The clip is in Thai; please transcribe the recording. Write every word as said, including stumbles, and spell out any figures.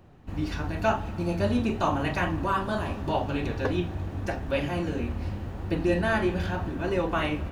ดีครับงั้นก็ยังไงก็รีบติดต่อมาแล้วกันว่างเมื่อไหร่บอกมาเลยเดี๋ยวจะรีบจัดไว้ให้เลยเป็นเดือนหน้าดีไหมครับหรือว่าเร็วไป